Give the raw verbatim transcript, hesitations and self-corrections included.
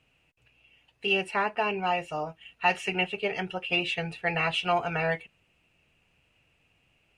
The attack on Riesel had significant implications for national American